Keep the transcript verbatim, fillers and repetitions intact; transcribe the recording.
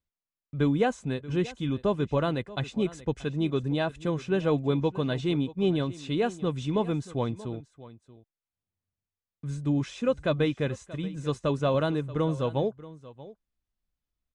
Był jasny, rześki lutowy poranek, a śnieg z poprzedniego dnia wciąż leżał głęboko na ziemi, mieniąc się jasno w zimowym słońcu. Wzdłuż środka Baker Street został zaorany w brązową,